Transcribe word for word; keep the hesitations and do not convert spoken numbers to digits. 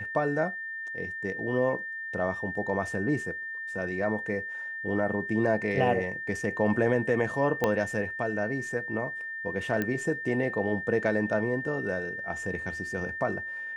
espalda, este, uno trabaja un poco más el bíceps. O sea, digamos que una rutina Claro, que, que se complemente mejor podría ser espalda-bíceps, ¿no? Porque ya el bíceps tiene como un precalentamiento de al hacer ejercicios de espalda.